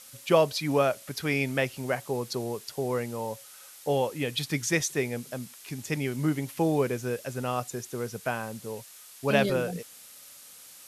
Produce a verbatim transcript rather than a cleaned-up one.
jobs you work between making records or touring or or you know just existing and, and continuing moving forward as a as an artist or as a band or whatever. Yeah.